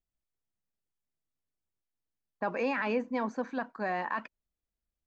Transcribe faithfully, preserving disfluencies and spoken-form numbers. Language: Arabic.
طب ايه عايزني اوصف لك آه، اكل